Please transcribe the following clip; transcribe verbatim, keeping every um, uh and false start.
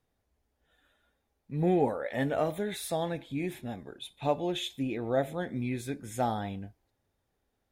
Moore and other Sonic Youth members published the irreverent music zine.